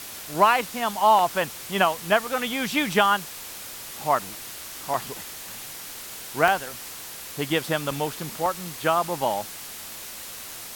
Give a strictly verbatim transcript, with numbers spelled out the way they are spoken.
write him off and, you know, never going to use you, John. Hardly, hardly. Rather, he gives him the most important job of all.